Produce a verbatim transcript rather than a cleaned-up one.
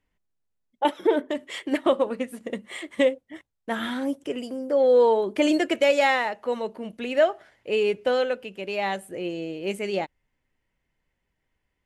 No, pues. Ay, qué lindo. Qué lindo que te haya como cumplido eh, todo lo que querías eh, ese día.